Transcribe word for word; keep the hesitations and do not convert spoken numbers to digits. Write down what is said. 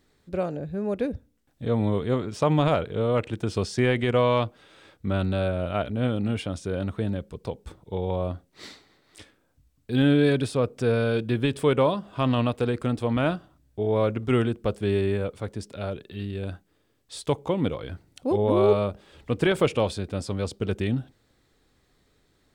bra nu. Hur mår du? Jag mår, jag, samma här. Jag har varit lite så seg idag. Men eh, nu, nu känns det energin är på topp. Och nu är det så att eh, det är vi två idag. Hanna och Nathalie kunde inte vara med. Och det beror lite på att vi faktiskt är i eh, Stockholm idag ju. Oh, och eh, de tre första avsnitten som vi har spelat in.